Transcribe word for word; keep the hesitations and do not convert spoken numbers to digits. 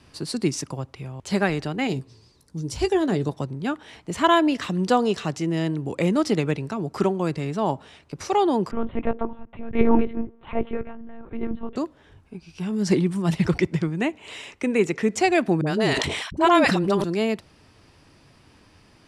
수도 있을 것 같아요. 제가 예전에 무슨 책을 하나 읽었거든요. 근데 사람이 감정이 가지는 뭐 에너지 레벨인가 뭐 그런 거에 대해서 이렇게 풀어놓은 그런 책이었던 것 같아요. 내용이 좀 잘 기억이 안 나요. 왜냐면 저도 이렇게 하면서 일부만 읽었기 때문에. 근데 이제 그 책을 보면은 사람의 감정 중에